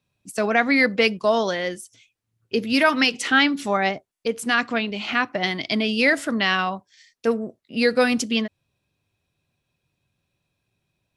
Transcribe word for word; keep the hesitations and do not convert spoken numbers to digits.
So whatever your big goal is, if you don't make time for it, it's not going to happen. And a year from now, the you're going to be in